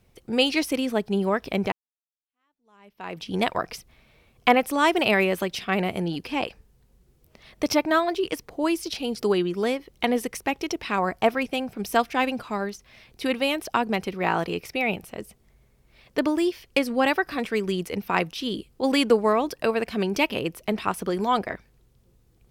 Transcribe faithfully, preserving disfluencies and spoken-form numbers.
Major cities like New York and Dallas have live five G networks, and it's live in areas like China and the U K. The technology is poised to change the way we live and is expected to power everything from self-driving cars to advanced augmented reality experiences. The belief is whatever country leads in five G will lead the world over the coming decades and possibly longer.